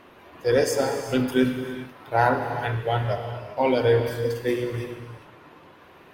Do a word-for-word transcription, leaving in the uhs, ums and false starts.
Teresa, Mildred, Ralph, and Wanda all arrived yesterday evening.